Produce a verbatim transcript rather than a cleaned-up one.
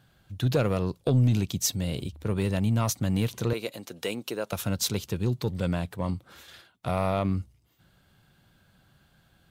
doe daar wel onmiddellijk iets mee. Ik probeer dat niet naast mij neer te leggen en te denken dat dat van het slechte wil tot bij mij kwam. Um,